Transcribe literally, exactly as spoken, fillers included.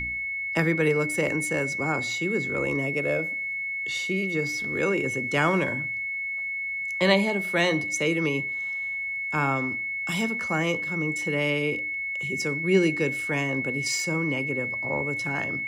everybody looks at it and says, wow, she was really negative. She just really is a downer. And I had a friend say to me, um, I have a client coming today. He's a really good friend, but he's so negative all the time.